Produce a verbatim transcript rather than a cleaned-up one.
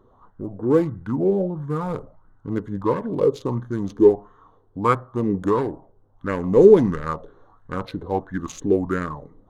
Well, great, do all of that. And if you got to let some things go, let them go. Now, knowing that, that should help you to slow down